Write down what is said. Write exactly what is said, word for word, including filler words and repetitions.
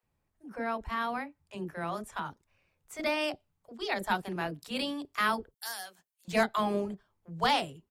Girl power and girl talk. Today, we are talking about getting out of your own way.